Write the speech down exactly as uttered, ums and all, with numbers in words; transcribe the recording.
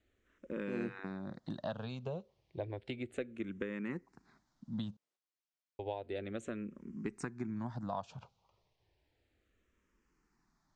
آه الأريدة لما بتيجي تسجل البيانات بيتسجل بعض، يعني مثلا بتسجل من واحد لعشرة.